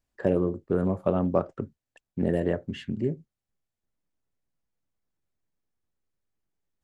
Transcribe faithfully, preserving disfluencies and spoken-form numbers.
Karalılıklarıma falan baktım. Neler yapmışım diye.